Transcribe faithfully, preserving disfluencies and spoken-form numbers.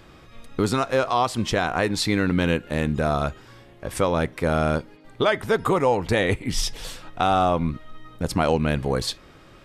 It was an awesome chat. I hadn't seen her in a minute, and uh, I felt like uh, like the good old days. Um, that's my old man voice.